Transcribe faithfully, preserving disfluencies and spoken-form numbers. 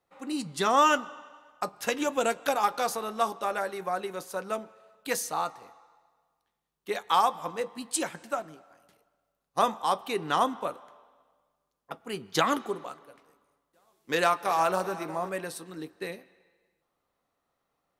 अपनी जान हथेलियों पर रखकर आका सल्लल्लाहु ताला अलैहि वसल्लम के साथ है कि आप हमें पीछे हटता नहीं पाएंगे, हम आपके नाम पर अपनी जान कुर्बान कर देंगे। मेरे आका आला हज़रत इमाम अहले सुन्नत लिखते हैं